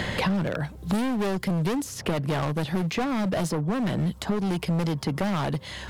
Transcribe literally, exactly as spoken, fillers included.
Counter, Lear will convince Skedgel that her job as a woman totally committed to God